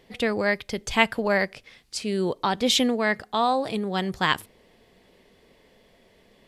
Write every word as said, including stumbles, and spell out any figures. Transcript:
character work to tech work to audition work, all in one platform.